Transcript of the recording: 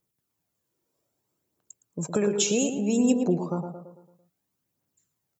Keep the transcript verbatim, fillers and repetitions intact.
включи винни пуха